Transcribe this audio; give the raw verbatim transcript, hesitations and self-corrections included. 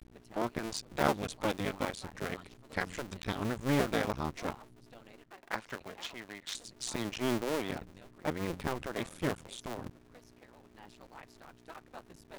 Hawkins, doubtless by the advice of Drake, captured the town of Rio de la Hacha, after which he reached Saint Jean d'Orient, having encountered a fearful storm.